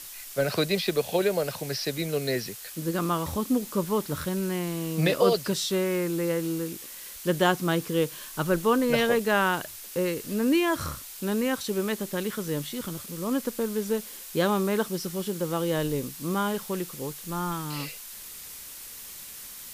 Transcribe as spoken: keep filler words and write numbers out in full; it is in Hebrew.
ואנחנו יודעים שבכל יום אנחנו מסבים לו נזק. זה גם מערכות מורכבות, לכן מאוד, מאוד קשה ל- לדעת מה יקרה. אבל בוא נהיה נכון. רגע, נניח, נניח שבאמת התהליך הזה ימשיך, אנחנו לא נטפל בזה, ים המלח בסופו של דבר ייעלם. מה יכול לקרות? מה...